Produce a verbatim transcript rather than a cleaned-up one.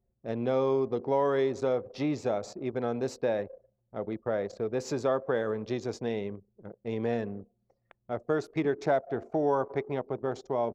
and know the glories of Jesus even on this day, uh, we pray. So this is our prayer in Jesus' name. Uh, amen. Uh, First Peter chapter four, picking up with verse twelve.